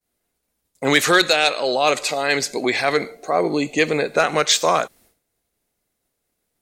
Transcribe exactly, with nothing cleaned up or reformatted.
And we've heard that a lot of times, but we haven't probably given it that much thought.